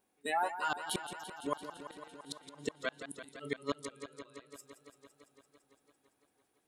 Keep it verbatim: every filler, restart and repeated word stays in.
That